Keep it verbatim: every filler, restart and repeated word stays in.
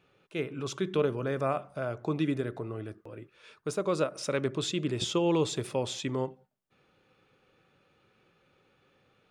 che lo scrittore voleva eh, condividere con noi lettori. Questa cosa sarebbe possibile solo se fossimo